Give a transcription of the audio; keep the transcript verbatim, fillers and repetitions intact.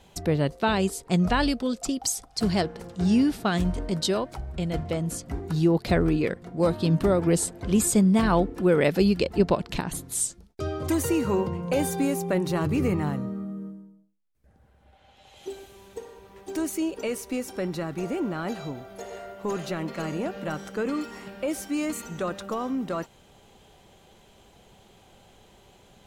expert advice and valuable tips to help you find a job and advance your career. Work in Progress. Listen now wherever you get your podcasts. ਤੁਸੀਂ ਹੋ S B S Punjabi ਦੇ ਨਾਲ। ਤੁਸੀਂ S B S Punjabi ਦੇ ਨਾਲ ਹੋ। ਹੋਰ ਜਾਣਕਾਰੀਆਂ ਪ੍ਰਾਪਤ ਕਰੋ s b s dot com dot